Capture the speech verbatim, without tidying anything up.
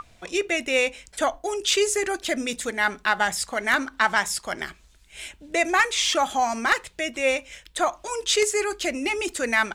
بده تا اون چیزی رو که میتونم عوض کنم عوض کنم. به من شهامت بده تا اون چیزی رو که نمیتونم